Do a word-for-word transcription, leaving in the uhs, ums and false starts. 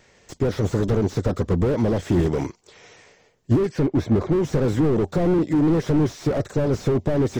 с первым секретарем ЦК КПБ Малафеевым. Ельцин усмехнулся, развел руками, и у меня, шанусь, открылась в памяти